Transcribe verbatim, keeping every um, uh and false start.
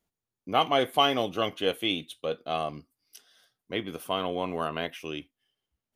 not my final Drunk Jeff Eats, but um, maybe the final one where I'm actually